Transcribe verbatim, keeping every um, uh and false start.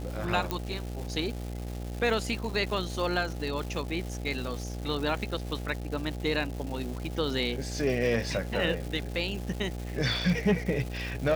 Ajá. un largo tiempo, ¿sí? Pero sí jugué consolas de ocho bits, que los, los gráficos pues prácticamente eran como dibujitos de, sí, exactamente. de Paint. No,